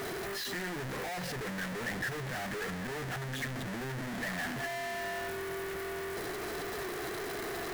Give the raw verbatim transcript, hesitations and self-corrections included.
Stu is also a member and co-founder of Bill Holmstron's War Room Band.